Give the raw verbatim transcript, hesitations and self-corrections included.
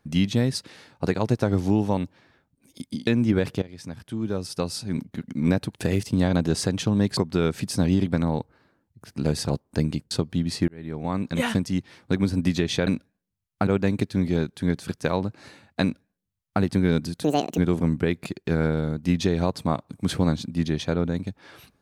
D J's, had ik altijd dat gevoel van, in die werken ergens naartoe, dat is, dat is net ook vijftien jaar naar de Essential Mix. Op de fiets naar hier, ik ben al, ik luister al, denk ik, op B B C Radio one, en ja. ik vind die, want ik moest aan D J Sharon hallo denken toen je, toen je het vertelde, en allee, toen je, toen je het over een break uh, D J had, maar ik moest gewoon aan D J Shadow denken.